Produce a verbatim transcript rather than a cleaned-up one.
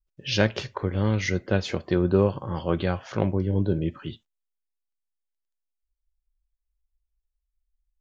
Jacques Collin jeta sur Théodore un regard flamboyant de mépris.